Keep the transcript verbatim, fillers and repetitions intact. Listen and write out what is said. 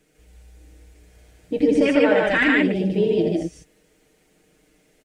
You can save a lot of time and inconvenience.